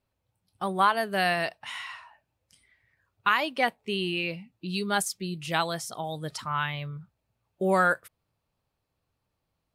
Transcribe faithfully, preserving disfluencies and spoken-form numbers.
a lot of the, I get the, you must be jealous all the time, or